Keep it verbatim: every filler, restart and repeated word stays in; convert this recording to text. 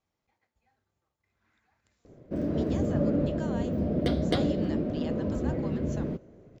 Меня зовут Николай. Взаимно приятно познакомиться.